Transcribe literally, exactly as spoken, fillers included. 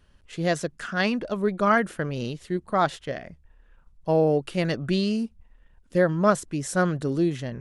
She has a kind of regard for me through Crossjay. Oh, can it be? There must be some delusion.